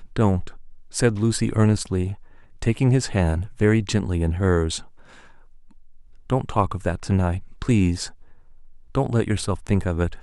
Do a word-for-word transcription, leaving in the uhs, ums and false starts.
"Don't," said Lucy earnestly, taking his hand very gently in hers. "Don't talk of that tonight, please. Don't let yourself think of it.